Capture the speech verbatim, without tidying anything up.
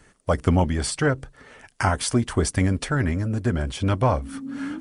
like the Mobius strip, actually twisting and turning in the dimension above,